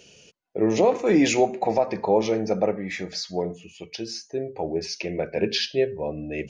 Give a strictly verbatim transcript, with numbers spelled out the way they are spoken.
"Różowy i żłobkowaty korzeń zabarwił się w słońcu soczystym połyskiem eterycznie wonnej